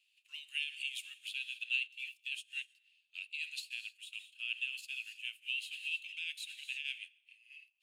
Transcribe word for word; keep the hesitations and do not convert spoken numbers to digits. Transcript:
program. He's represented the nineteenth District uh, in the Senate for some time now. Senator Jeff Wilson, welcome back, sir. Good to have you.